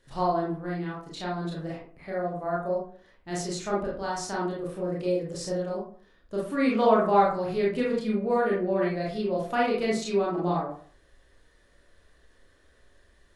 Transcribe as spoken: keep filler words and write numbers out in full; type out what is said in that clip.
Holland rang out the challenge of the Herald of Arkell, as his trumpet blast sounded before the gate of the citadel. The free Lord of Arkell here giveth you word and warning that he will fight against you on the morrow.